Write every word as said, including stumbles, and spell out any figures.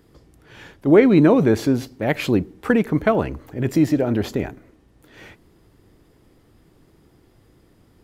The way we know this is actually pretty compelling, and it's easy to understand.